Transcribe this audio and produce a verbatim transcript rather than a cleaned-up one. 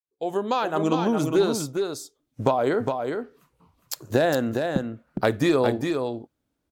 over mine. Over I'm going to lose, lose this buyer. Buyer. Then, then I deal. I deal.